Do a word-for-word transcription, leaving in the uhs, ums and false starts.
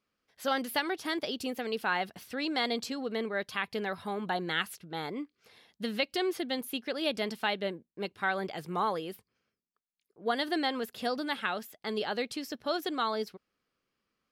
So on December tenth, eighteen seventy-five, three men and two women were attacked in their home by masked men. The victims had been secretly identified by McParland as Mollies. One of the men was killed in the house, and the other two supposed Mollies were